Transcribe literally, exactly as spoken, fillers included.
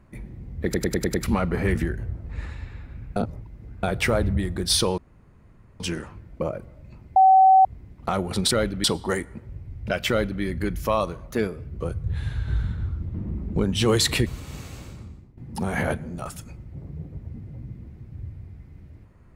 for my behavior. Uh, I tried to be a good soldier, but I wasn't tried to be so great. I tried to be a good father, too, but when Joyce kicked, I had nothing.